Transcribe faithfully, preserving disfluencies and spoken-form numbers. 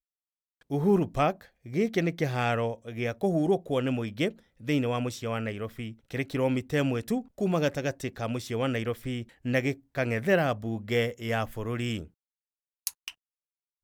Uhuru Park gĩkĩ nĩ kĩharo gĩa kũhurũkwo nĩ mũingĩ thĩinĩ wa mũciĩ wa Nairobi. Kĩrĩ kilomita ĩmwe tu kuma gatagatĩ ka mũciĩ wa Nairobi na gĩkang'ethera mbunge ya bũrũri.